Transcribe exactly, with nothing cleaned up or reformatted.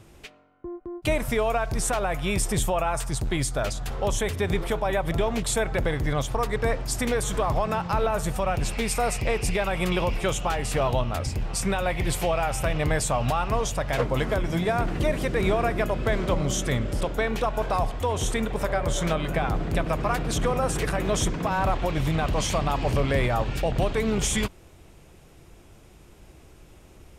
Και ήρθε η ώρα της αλλαγής της φοράς της πίστας. Όσοι έχετε δει πιο παλιά βίντεο μου, ξέρετε περί τίνος πρόκειται. Στη μέση του αγώνα αλλάζει η φορά της πίστας, έτσι για να γίνει λίγο πιο spicy ο αγώνας. Στην αλλαγή της φοράς θα είναι μέσα ο Μάνος, θα κάνει πολύ καλή δουλειά. Και έρχεται η ώρα για το πέμπτο μου stint. Το πέμπτο από τα οκτώ stint που θα κάνω συνολικά. Και από τα practice κιόλας είχα νιώσει πάρα πολύ δυνατό στο ανάποδο layout. Οπότε ήμουν σίγουρος